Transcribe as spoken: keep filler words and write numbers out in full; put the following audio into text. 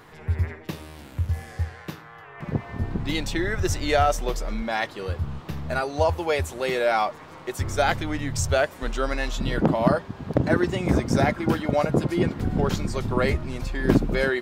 The interior of this E O S looks immaculate, and I love the way it's laid out. It's exactly what you expect from a German engineered car. Everything is exactly where you want it to be, and the proportions look great, and the interior is very